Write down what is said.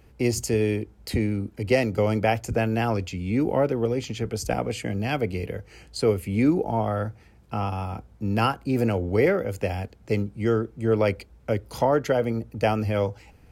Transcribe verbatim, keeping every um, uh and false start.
is to, to again, going back to that analogy, you are the relationship establisher and navigator. So if you are uh, not even aware of that, then you're you're like a car driving down the hill